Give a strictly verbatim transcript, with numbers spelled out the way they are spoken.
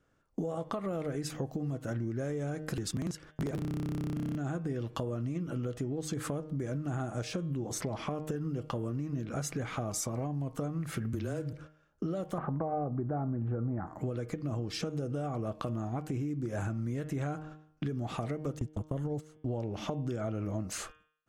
وأقر رئيس حكومة الولاية كريس مينز بأن هذه القوانين التي وصفت بأنها أشد إصلاحات لقوانين الأسلحة صرامة في البلاد لا تحظى بدعم الجميع، ولكنه شدد على قناعته بأهميتها لمحاربة التطرف والحض على العنف.